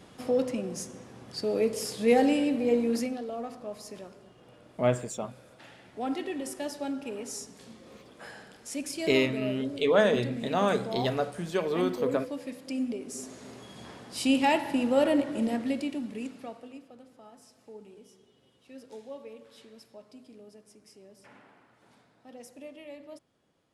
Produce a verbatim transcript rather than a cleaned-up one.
Four things. So it's really, we are using a lot of cough syrup. Ouais, c'est ça. Wanted to discuss one case. Six year Et, old girl. et ouais, et, et non, il y en a plusieurs autres comme. For fifteen days. She had fever and inability to breathe properly for the past four days. She was overweight. She was forty kilos at six years. Her respiratory rate was